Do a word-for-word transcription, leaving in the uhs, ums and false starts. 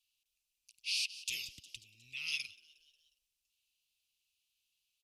Stirb, du Narr!